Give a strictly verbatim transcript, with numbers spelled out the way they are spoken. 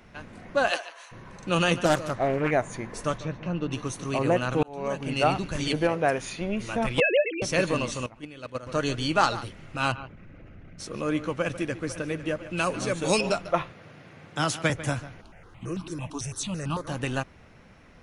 Beh, non hai torto. Allora ragazzi, sto cercando di costruire un'armatura che ne riduca gli effetti. Dobbiamo andare a sinistra. I materiali che servono sono qui nel laboratorio di Ivaldi, ma sono ricoperti da questa nebbia nauseabonda. Aspetta. L'ultima posizione nota della